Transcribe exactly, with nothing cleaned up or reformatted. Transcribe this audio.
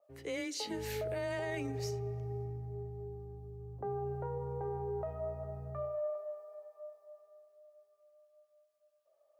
Picture frames.